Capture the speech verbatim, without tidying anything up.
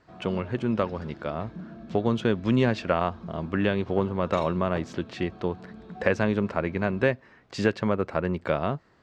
접종을 해준다고 하니까 보건소에 문의하시라. 아, 물량이 보건소마다 얼마나 있을지 또 대상이 좀 다르긴 한데 지자체마다 다르니까